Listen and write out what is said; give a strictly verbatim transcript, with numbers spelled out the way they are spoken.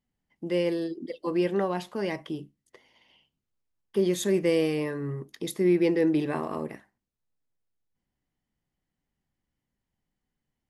del, del gobierno vasco de aquí, que yo soy de, mm, y estoy viviendo en Bilbao ahora.